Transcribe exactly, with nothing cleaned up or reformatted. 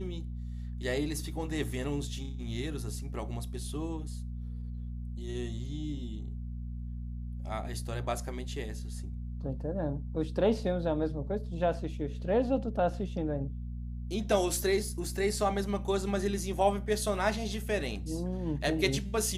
E aí eles ficam devendo uns dinheiros, assim, pra algumas pessoas. E aí... A, a história é basicamente essa, assim. Tô entendendo. Os três filmes é a mesma coisa? Tu já assistiu os três ou tu tá assistindo ainda? Então, os três, os três são a mesma coisa, mas eles envolvem personagens diferentes. Hum, é porque, tipo assim,